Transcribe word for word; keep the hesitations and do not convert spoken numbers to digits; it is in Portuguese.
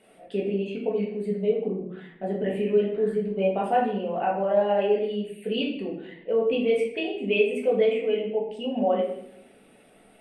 Porque tem gente que come ele cozido meio cru, mas eu prefiro ele cozido bem passadinho. Agora, ele frito, eu tem vezes, tem vezes que eu deixo ele um pouquinho mole.